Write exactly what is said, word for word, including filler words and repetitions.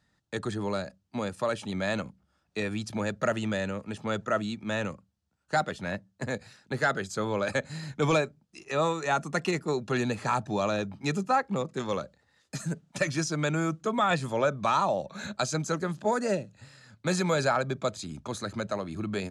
Jakože, vole, moje falešné jméno je víc moje pravý jméno, než moje pravý jméno. Chápeš, ne? Nechápeš, co, vole? No, vole, jo, já to taky jako úplně nechápu, ale je to tak, no, ty vole. Takže se jmenuju Tomáš, vole, Báo a jsem celkem v pohodě. Mezi moje záliby patří poslech metalové hudby,